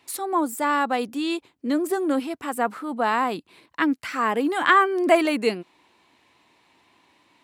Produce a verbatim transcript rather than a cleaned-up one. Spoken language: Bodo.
समाव जा बायदि नों जोंनो हेफाजाब होबाय, आं थारैनो आन्दायलायदों!